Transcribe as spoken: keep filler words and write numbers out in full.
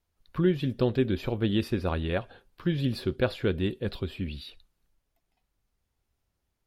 Plus il tentait de surveiller ses arrières, plus il se persuadait être suivi.